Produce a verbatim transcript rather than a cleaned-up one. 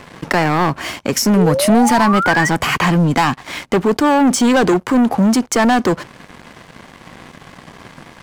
그러니까요. 액수는 뭐 주는 사람에 따라서 다 다릅니다. 근데 보통 지위가 높은 공직자나 또